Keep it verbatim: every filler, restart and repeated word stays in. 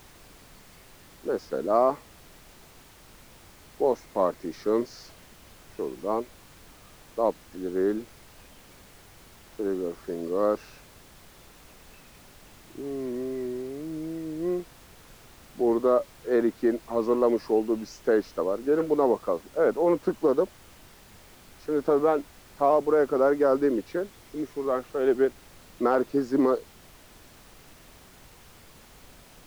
Mesela Ghost Partitions, şuradan Double Drill, Trigger Finger, hmm. Burada Erik'in hazırlamış olduğu bir stage de var. Gelin buna bakalım. Evet, onu tıkladım. Şimdi tabii ben ta buraya kadar geldiğim için şimdi şuradan şöyle bir merkezimi